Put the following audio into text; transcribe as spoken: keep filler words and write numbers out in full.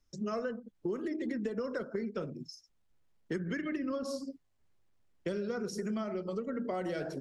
knowledge. Only thing is they don't have faith on this. Everybody knows. Ellaru cinema lo modalukondu paadiyaachu.